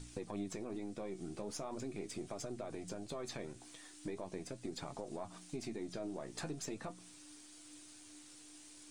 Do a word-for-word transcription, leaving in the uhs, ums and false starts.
尼泊爾正喺度應對唔到三個星期前發生大地震災情。美國地質調查局話，呢次地震為七點四級。